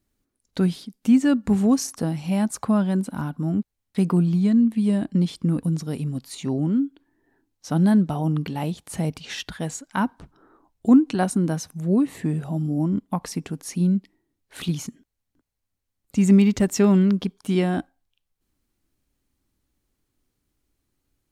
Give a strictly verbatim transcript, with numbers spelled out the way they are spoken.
Durch diese bewusste Herzkohärenzatmung regulieren wir nicht nur unsere Emotionen, sondern bauen gleichzeitig Stress ab und lassen das Wohlfühlhormon Oxytocin fließen. Diese Meditation gibt dir